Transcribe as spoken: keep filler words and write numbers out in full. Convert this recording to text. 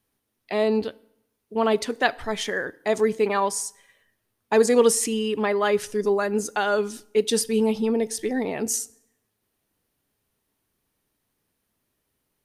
And when I took that pressure, everything else, I was able to see my life through the lens of it just being a human experience.